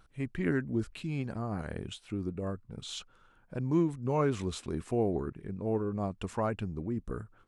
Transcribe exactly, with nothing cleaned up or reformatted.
He peered with keen eyes through the darkness, and moved noiselessly forward in order not to frighten the weeper.